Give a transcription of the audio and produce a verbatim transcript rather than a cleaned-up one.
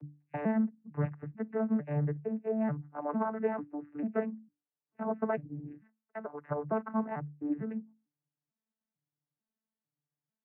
And breakfast is done, and it's eight a m I'm on holiday, I'm still sleeping. I also like Ease and Hotels dot com app easily.